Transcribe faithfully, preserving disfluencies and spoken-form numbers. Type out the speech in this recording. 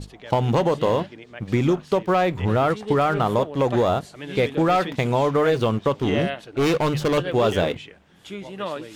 সম্ভৱতঃ বিলুপ্তপ্ৰায় ঘোঁৰাৰ খুৰাৰ নালত লগোৱা কেঁকুৰাৰ ঠেঙৰ দৰে যন্ত্ৰটো এই অঞ্চলত পোৱা যায়।